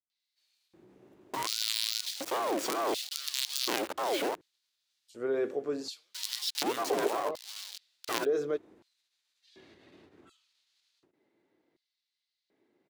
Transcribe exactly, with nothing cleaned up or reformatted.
Je veux les propositions. Laisse ma...